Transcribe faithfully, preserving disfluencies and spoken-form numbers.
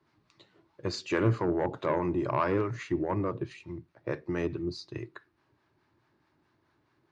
As Jennifer walked down the aisle, she wondered if she had made a mistake.